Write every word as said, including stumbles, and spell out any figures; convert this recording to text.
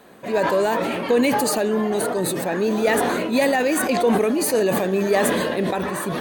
Toda, con estos alumnos, con sus familias y a la vez el compromiso de las familias en participar.